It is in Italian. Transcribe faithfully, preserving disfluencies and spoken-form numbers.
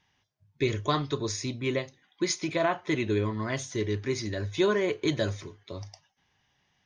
Per quanto possibile, questi caratteri dovevano essere presi dal fiore e dal frutto.